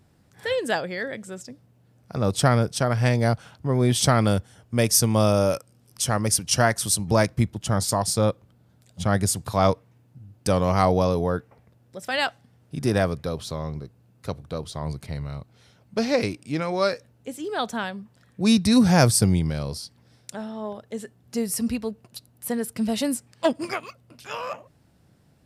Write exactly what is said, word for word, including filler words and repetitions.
Zane's out here existing. I know, trying to trying to hang out. I remember we was trying to make some uh trying to make some tracks with some black people, trying to sauce up, trying to get some clout. Don't know how well it worked. Let's find out. He did have a dope song, the couple dope songs that came out. But hey, you know what? It's email time. We do have some emails. Oh, is it? Do some people send us confessions? Oh,